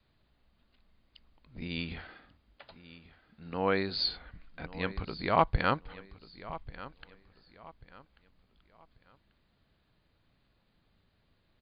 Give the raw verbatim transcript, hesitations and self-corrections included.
the the noise at the input of the op amp.